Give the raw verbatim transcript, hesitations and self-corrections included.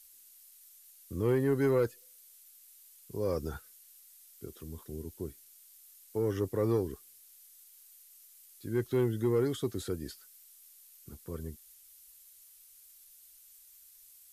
Но и не убивать. Ладно. Петр махнул рукой. Позже продолжу. Тебе кто-нибудь говорил, что ты садист? Напарник